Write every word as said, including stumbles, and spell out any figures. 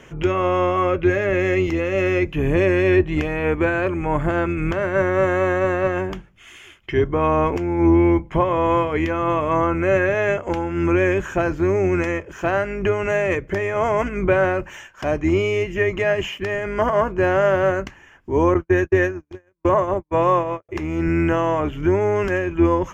داده یک هدیه بر محمد که با او پایان عمر خزونه خندونه پیامبر خدیجه گشت مادر برده دل بابا این نازدون دختر